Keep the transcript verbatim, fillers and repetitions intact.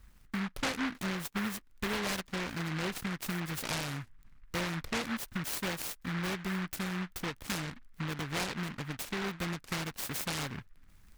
Important as these theoretical and emotional changes are, their importance consists in their being taken to account in the development of a truly democratic society.